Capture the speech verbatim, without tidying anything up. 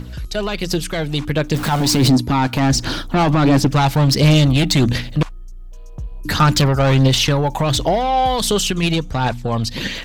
to like and subscribe to the Productive Conversations podcast on all podcasting platforms and YouTube. And content regarding this show across all social media platforms.